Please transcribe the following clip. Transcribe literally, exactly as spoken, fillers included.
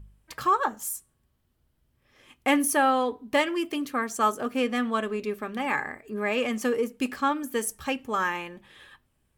cause. And so then we think to ourselves, okay, then what do we do from there, right? And so it becomes this pipeline